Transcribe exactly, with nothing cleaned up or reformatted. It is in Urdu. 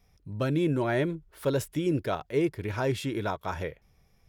بنی نُعَیم فلسطین کا ایک رہائشی علاقہ ہے۔